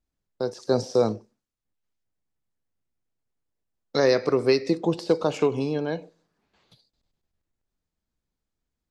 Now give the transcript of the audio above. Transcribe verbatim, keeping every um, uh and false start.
Tá descansando. É, e aproveita e curte seu cachorrinho, né?